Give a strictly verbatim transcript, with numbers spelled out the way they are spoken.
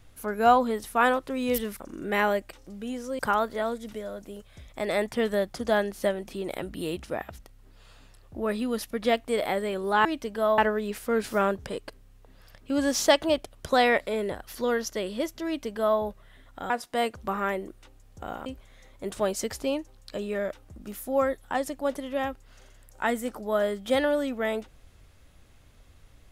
forgo his final three years of Malik Beasley college eligibility and enter the two thousand seventeen N B A draft, where he was projected as a lottery-to-go lottery first-round pick. He was the second player in Florida State history to go uh, prospect behind uh, in twenty sixteen, a year before Isaac went to the draft. Isaac was generally ranked